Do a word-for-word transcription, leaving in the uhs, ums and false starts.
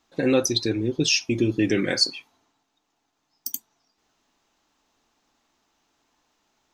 Ändert sich der Meeresspiegel regelmäßig.